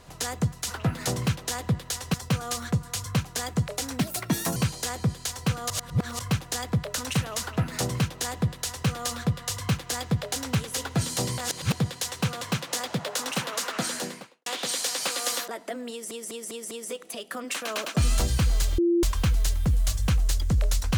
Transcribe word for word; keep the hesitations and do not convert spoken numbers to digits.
Let the music, music, music take control.